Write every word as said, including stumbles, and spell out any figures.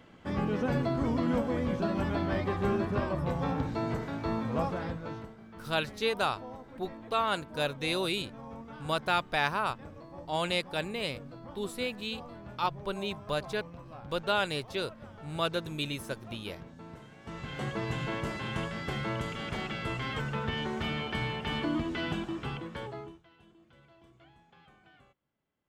खर्चे दा भुगतान करदे होई मता पैहा औने कन्नै तुसें गी अपनी बचत बधाने च मदद मिली सकदी ऐ।